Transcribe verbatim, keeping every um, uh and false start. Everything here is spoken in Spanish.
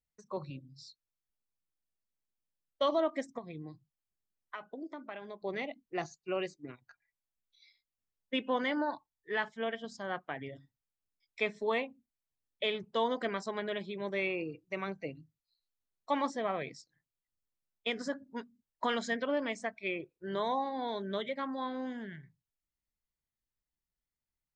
Escogimos. Todo lo que escogimos apuntan para uno poner las flores blancas. Si ponemos las flores rosada pálida, que fue el tono que más o menos elegimos de, de mantel, ¿cómo se va a ver eso? Entonces, mm, con los centros de mesa que no, no llegamos a un,